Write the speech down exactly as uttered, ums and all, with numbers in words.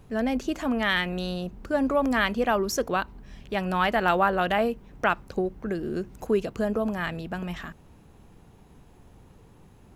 แล้วในที่ทำงานมีเพื่อนร่วมงานที่เรารู้สึกว่าอย่างน้อยแต่ละวันเราได้ปรับทุกข์หรือคุยกับเพื่อนร่วมงานมีบ้างไหมคะ